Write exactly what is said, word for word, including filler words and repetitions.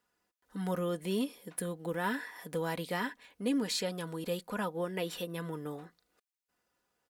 Mũrũthi, thungura, thwariga nĩ imwe cia nyamũ iria ikoragwo na ihenya mũno.